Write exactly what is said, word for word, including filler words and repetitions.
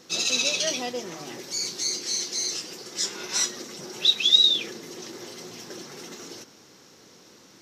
You can get your head in there.